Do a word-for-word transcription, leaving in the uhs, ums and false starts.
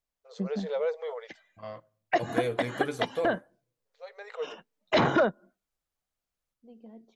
Por eso, la verdad es muy bonito. Ah, ok, ok, tú eres doctor. Soy médico.